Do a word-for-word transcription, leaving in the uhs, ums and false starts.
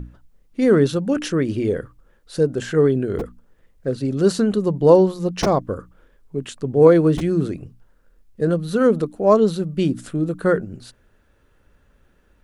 "Here is a butchery here," said the Chourineur, as he listened to the blows of the chopper which the boy was using, and observed the quarters of beef through the curtains.